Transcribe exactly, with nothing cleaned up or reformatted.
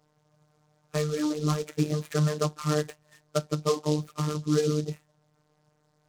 I really like the instrumental part, but the vocals are rude.